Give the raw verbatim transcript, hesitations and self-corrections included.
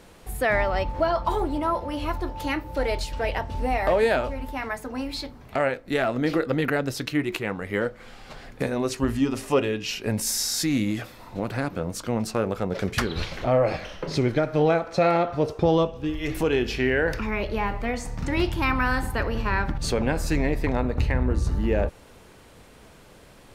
Or like, well, oh, you know, we have the cam footage right up there. Oh yeah. Security camera. So we should. All right. Yeah. Let me let me grab the security camera here, and then let's review the footage and see what happened. Let's go inside and look on the computer. All right. So we've got the laptop. Let's pull up the footage here. All right. Yeah. There's three cameras that we have. So I'm not seeing anything on the cameras yet.